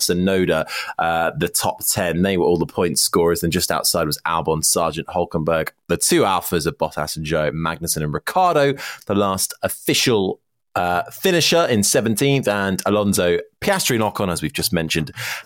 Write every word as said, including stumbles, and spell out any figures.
Sonoda, uh, the top ten. They were all the point scorers. And just outside was Albon, Sargent, Hülkenberg. The two alphas are Bottas and Zhou, Magnussen and Ricciardo. The last official uh, finisher in seventeenth, and Alonso, Piastri and Ocon, as we've just mentioned,